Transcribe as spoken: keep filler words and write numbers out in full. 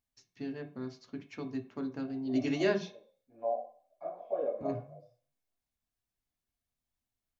Inspiré par la structure des toiles d'araignée. Les grillages? Non. Incroyable la Ouais. réponse.